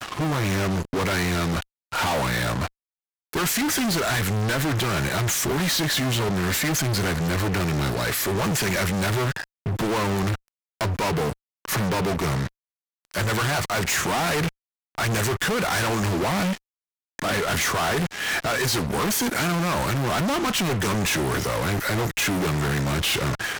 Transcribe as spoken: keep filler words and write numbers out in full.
who I am, what I am, how I am. There are a few things that I've never done. I'm forty-six years old, and there are a few things that I've never done in my life. For one thing, I've never blown a bubble from bubble gum. I never have. I've tried. I never could. I don't know why. I, I've tried. Uh, is it worth it? I don't know. I don't know. I'm not much of a gum chewer, though. I, I don't chew gum very much. Uh,